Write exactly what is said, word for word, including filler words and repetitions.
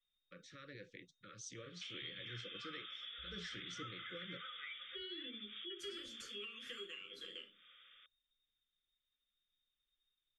呃擦那个肥啊洗完水还是什么之类，它的水是没关的。嗯，那这就是挺浪费的，我觉得。